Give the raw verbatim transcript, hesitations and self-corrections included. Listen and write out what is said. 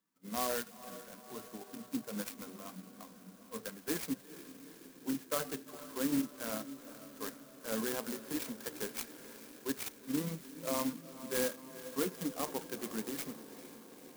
NARD and also international um, organizations, we started to frame uh, sorry, a rehabilitation package, which means um, the breaking up of the degradation